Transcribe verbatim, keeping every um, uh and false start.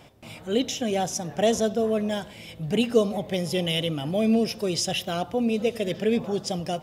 Lično ja sam prezadovoljna brigom o penzionerima. Moj muž koji sa štapom ide, kada je prvi put sam ga